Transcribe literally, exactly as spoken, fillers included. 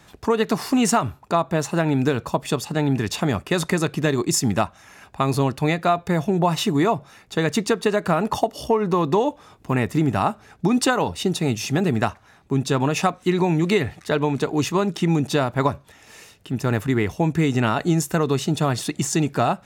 프로젝트 훈이삼 카페 사장님들, 커피숍 사장님들의 참여 계속해서 기다리고 있습니다. 방송을 통해 카페 홍보하시고요. 저희가 직접 제작한 컵 홀더도 보내드립니다. 문자로 신청해 주시면 됩니다. 문자번호 샵 일공육일, 짧은 문자 오십 원, 긴 문자 백 원. 김태원의 프리웨이 홈페이지나 인스타로도 신청하실 수 있으니까